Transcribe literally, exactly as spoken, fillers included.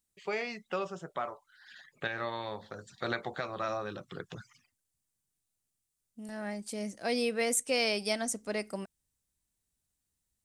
fue y todo se separó. Pero pues, fue la época dorada de la prepa. No manches. Oye, ¿y ves que ya no se puede comer?